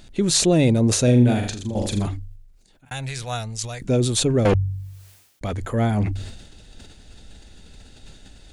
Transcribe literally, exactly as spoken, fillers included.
He was slain on the same night as Mortimer, and his lands, like those of Sir Roland, by the crown.